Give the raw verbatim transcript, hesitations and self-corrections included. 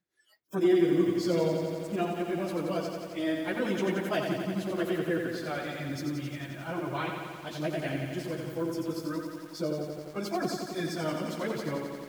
for the end of the movie. So, you know, it, it was what it was. And I really enjoyed Rick Flag. He was one of my favorite characters uh, in, in this movie. And I don't know why. I just like that guy. Just the way the performance he puts through. So, but as far as, as uh, spoilers go,